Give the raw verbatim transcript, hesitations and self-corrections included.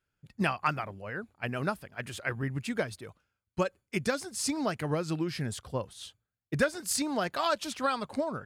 Now, I'm not a lawyer. I know nothing. I just I read what you guys do. But it doesn't seem like a resolution is close. It doesn't seem like, oh, it's just around the corner.